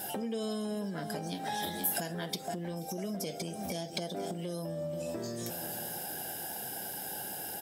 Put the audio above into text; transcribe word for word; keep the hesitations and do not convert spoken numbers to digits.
Belum, makanya karena digulung-gulung jadi dadar gulung.